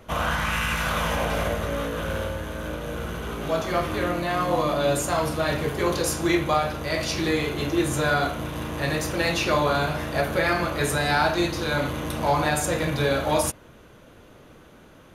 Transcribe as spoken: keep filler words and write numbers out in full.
What you are hearing now uh, sounds like a filter sweep, but actually it is uh, an exponential uh, F M as I added um, on a second uh, oscillator.